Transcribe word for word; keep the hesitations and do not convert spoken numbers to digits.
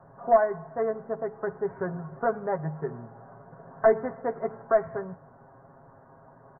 acquired scientific precision from medicine, artistic expression